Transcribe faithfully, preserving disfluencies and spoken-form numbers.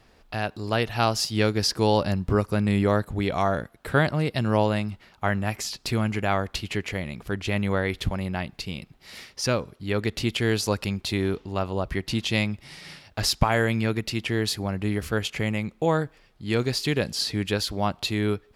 At Lighthouse Yoga School in Brooklyn, New York, we are currently enrolling our next two hundred hour teacher training for January twenty nineteen. So yoga teachers looking to level up your teaching, aspiring yoga teachers who want to do your first training, or yoga students who just want to